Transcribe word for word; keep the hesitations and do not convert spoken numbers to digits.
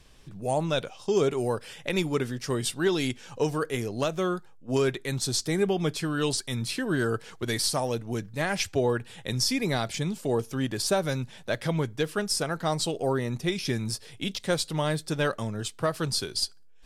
walnut hood, or any wood of your choice really, over a leather, wood, and sustainable materials interior with a solid wood dashboard and seating options for three to seven that come with different center console orientations, each customized to their owner's preferences.